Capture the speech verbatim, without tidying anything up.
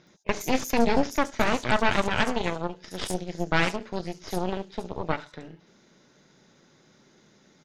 Es ist in jüngster Zeit aber eine Annäherung zwischen diesen beiden Positionen zu beobachten.